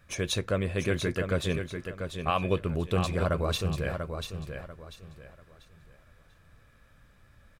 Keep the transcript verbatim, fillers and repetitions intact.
죄책감이 해결될 때까지는 아무것도 못 던지게 하라고 하시는데.